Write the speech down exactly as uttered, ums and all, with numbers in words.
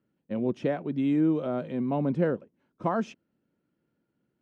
and we'll chat with you uh, in momentarily. Car